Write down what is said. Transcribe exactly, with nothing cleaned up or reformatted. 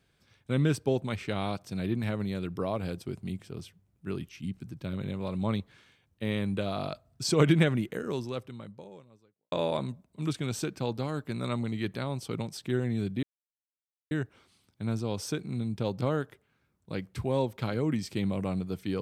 And I missed both my shots, and I didn't have any other broadheads with me because I was really cheap at the time. I didn't have a lot of money. And uh, so I didn't have any arrows left in my bow. And I was like, oh, I'm I'm just going to sit till dark, and then I'm going to get down so I don't scare any of the deer. And as I was sitting until dark, like twelve coyotes came out onto the field.